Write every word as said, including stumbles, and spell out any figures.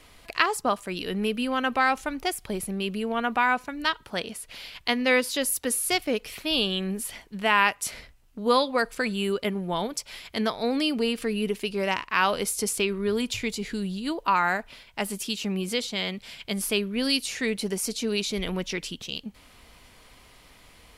as well for you, and maybe you want to borrow from this place, and maybe you want to borrow from that place. And there's just specific things that will work for you and won't. And the only way for you to figure that out is to stay really true to who you are as a teacher musician and stay really true to the situation in which you're teaching.